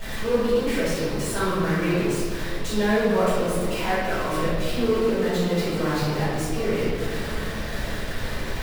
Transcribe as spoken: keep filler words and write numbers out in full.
It would be interesting to some of my readers to know what was the character of a purely imaginative writing at this period.